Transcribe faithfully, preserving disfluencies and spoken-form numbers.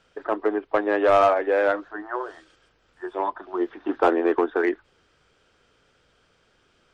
el campeón de España ya, ya era un sueño y, y es algo que es muy difícil también de conseguir.